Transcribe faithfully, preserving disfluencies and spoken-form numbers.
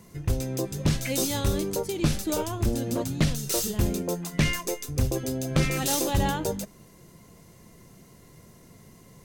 Eh bien, écoutez l'histoire de Bonnie and Clyde. Alors voilà.